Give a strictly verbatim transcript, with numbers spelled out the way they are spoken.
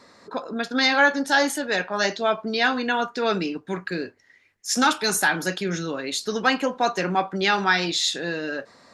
Mas também agora tentar saber qual é a tua opinião e não a do teu amigo, porque se nós pensarmos aqui os dois, tudo bem que ele pode ter uma opinião mais uh,